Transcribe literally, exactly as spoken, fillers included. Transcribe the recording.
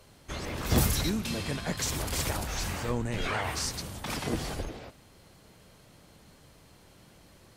You'd make an excellent scout, Zone A West.